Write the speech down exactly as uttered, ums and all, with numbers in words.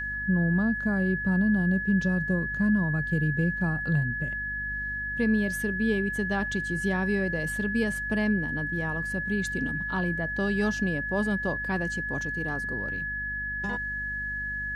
Numa kaj Panena Nepinđardo Kanova Keribeka Lenpe. Premijer Srbije Ivica Dačić izjavio je da je Srbija spremna na dijalog sa Prištinom, ali da to još nije poznato kada će početi razgovori.